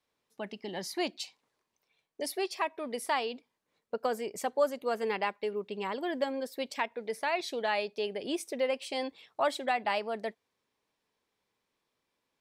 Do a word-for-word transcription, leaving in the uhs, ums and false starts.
particular switch. The switch had to decide, because it, suppose it was an adaptive routing algorithm, the switch had to decide, should I take the east direction or should I divert the